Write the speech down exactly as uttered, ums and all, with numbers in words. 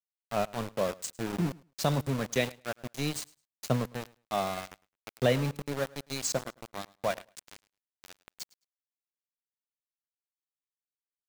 uh, onwards to some of whom are genuine refugees, some of whom are claiming to be refugees, some of whom are quite